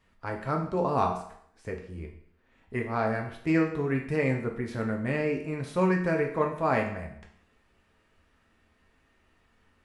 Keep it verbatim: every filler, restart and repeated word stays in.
"I come to ask," said he, "if I am still to retain the prisoner May in solitary confinement."